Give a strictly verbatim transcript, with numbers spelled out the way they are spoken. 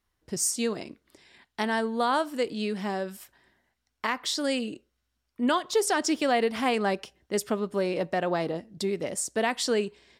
pursuing. And I love that you have actually not just articulated, hey, like there's probably a better way to do this, but actually